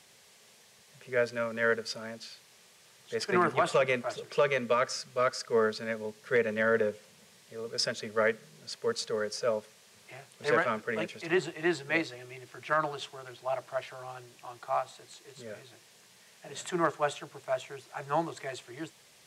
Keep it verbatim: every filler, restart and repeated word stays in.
If you guys know narrative science, basically you, you plug in plug in box box scores and it will create a narrative. You'll essentially write a sports story itself, yeah. which they I found pretty like, interesting. It is it is amazing. I mean, for journalists where there's a lot of pressure on on costs, it's it's yeah. amazing. And it's two Northwestern professors. I've known those guys for years.